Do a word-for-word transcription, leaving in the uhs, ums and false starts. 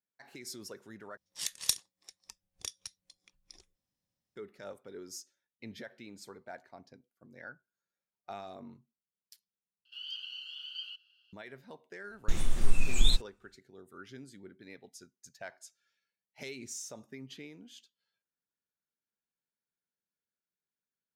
that case, it was like redirect code Cov, but it was injecting sort of bad content from there. Um, might have helped there, right? If you were pinning to like particular versions, you would have been able to detect, hey, something changed.